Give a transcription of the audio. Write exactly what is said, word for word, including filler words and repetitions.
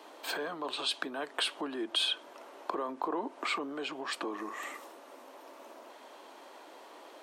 Fer amb els espinacs bullits, però en cru són més gustosos.